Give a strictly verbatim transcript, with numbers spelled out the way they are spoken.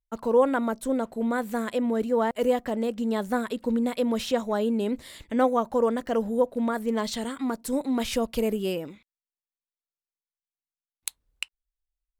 akorwo na matuna kuma thaa imwe riũa rĩakane nginya thaa ikũmi na ĩmwe cia hwaĩ-inĩ, na no gwakorwo na karũhuho kuma thinacara matu macokererie.